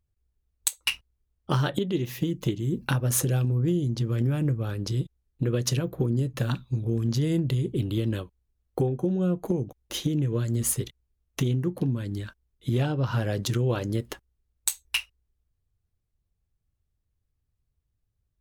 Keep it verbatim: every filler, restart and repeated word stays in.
Aha Idirifitiri abasiramu baingi banywani bangye nibakira kunyeta ngu ngyende ndye nabo kwonka omwaka ogu tihaine wanyesire tindikumanya yaaba haragira owanyeta.